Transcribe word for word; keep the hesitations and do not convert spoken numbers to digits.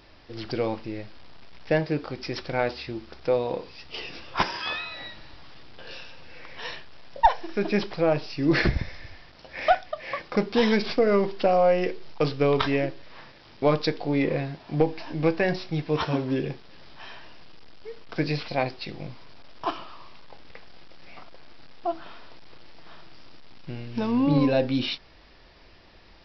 zdrowie. Ten tylko cię stracił, kto... Kto cię stracił? Kopiegłeś twoją w całej ozdobie, bo oczekuje, bo, bo tęskni po tobie. Kto cię stracił? Mm, no. Mila biś.